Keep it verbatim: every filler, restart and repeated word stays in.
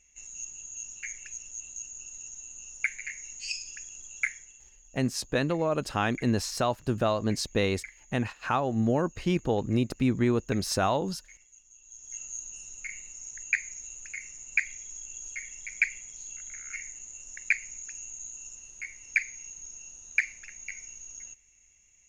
and spend a lot of time in the self-development space and how more people need to be real with themselves.